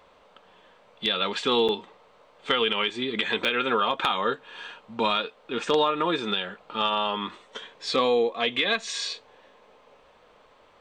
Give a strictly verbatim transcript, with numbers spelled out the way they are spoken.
yeah, that was still fairly noisy. Again, better than raw power, but there was still a lot of noise in there. Um, so I guess